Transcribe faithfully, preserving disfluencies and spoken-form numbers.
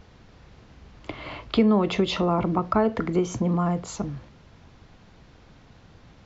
кино чучело орбакайте где снимается